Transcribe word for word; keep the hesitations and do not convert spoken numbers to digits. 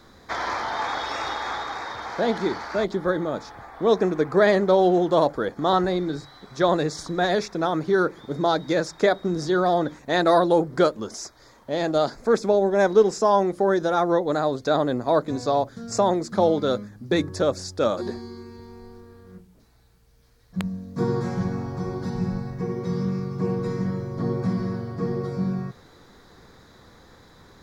Thank you. Thank you very much. Welcome to the Grand Ole Opry. My name is Johnny Smashed, and I'm here with my guests, Captain Zeron and Arlo Gutless. And uh, first of all, we're going to have a little song for you that I wrote when I was down in Arkansas. The song's called uh, Big Tough Stud.